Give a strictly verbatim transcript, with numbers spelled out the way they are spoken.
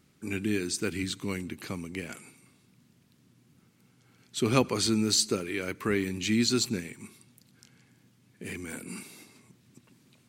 And it is that he's going to come again. So help us in this study, I pray in Jesus' name. Amen.